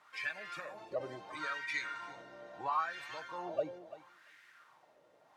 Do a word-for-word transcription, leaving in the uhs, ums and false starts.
Channel ten W P L G. Live, local, late.